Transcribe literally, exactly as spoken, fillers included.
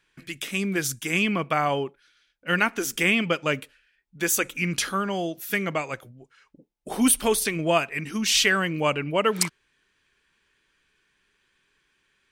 It became this game about, or not this game, but like this like internal thing about like who's posting what and who's sharing what and what are we